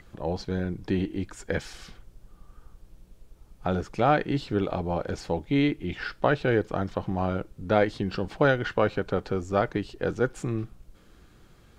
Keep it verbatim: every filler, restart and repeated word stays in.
Auswählen D X F. Alles klar, ich will aber S V G. Ich speichere jetzt einfach mal. Da ich ihn schon vorher gespeichert hatte, sage ich ersetzen.